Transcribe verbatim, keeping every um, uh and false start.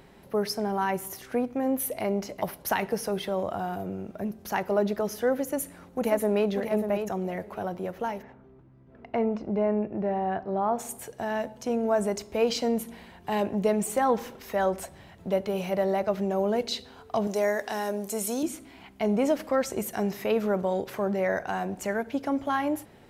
Personalized treatments and of psychosocial um, and psychological services would have a major impact on their quality of life. And then the last uh, thing was that patients um, themselves felt that they had a lack of knowledge of their um, disease, and this of course is unfavorable for their um, therapy compliance.